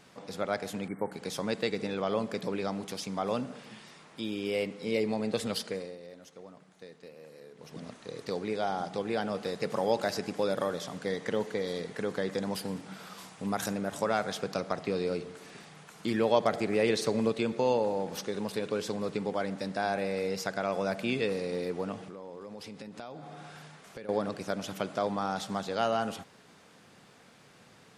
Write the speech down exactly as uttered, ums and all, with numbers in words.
Es verdad que es un equipo que, que somete, que tiene el balón, que te obliga mucho sin balón y, en, y hay momentos en los que, en los que bueno, te, te, pues bueno, te, te obliga, te obliga, no, te, te provoca ese tipo de errores, aunque creo que creo que ahí tenemos un, un margen de mejora respecto al partido de hoy. Y luego a partir de ahí el segundo tiempo, pues que hemos tenido todo el segundo tiempo para intentar eh, sacar algo de aquí, eh, bueno, lo, lo hemos intentado, pero bueno, quizás nos ha faltado más, más llegada. Nos ha...